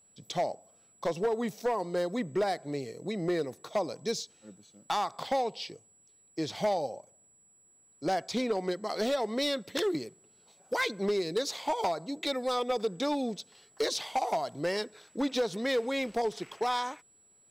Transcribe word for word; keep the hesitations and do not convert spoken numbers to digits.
to talk. Because where we from, man, we black men, we men of color. This, one hundred percent. Our culture is hard. Latino men, hell, men, period. White men, it's hard. You get around other dudes, it's hard, man. We just men, we ain't supposed to cry.